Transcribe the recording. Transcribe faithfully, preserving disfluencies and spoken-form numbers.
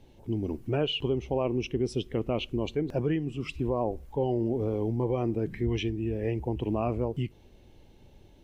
número um. Mas podemos falar nos cabeças de cartaz que nós temos. Abrimos o festival com uh, uma banda que hoje em dia é incontornável e